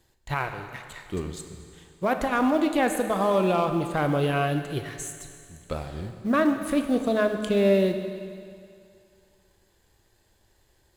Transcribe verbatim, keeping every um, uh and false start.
تغییر نکرد. درسته. و تعمدی که از بهاءالله میفرمایند این است. بله. من فکر میکنم که